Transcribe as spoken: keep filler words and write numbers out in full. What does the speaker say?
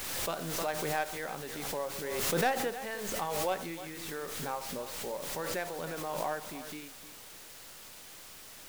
buttons like we have here on the G four oh three. But that depends on what you use your mouse most for. For example, M M O R P G.